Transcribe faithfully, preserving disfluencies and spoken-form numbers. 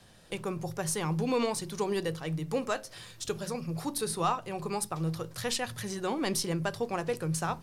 Et comme pour passer un bon moment, c'est toujours mieux d'être avec des bons potes, je te présente mon crew de ce soir et on commence par notre très cher président, même s'il aime pas trop qu'on l'appelle comme ça.